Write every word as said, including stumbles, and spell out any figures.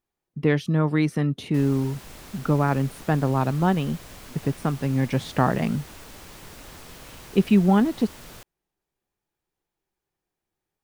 there's no reason to go out and spend a lot of money if it's something you're just starting. If you wanted to